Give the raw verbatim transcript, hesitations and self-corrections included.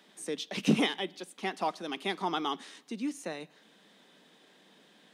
message. I can't, I just can't talk to them. I can't call my mom. Did you say...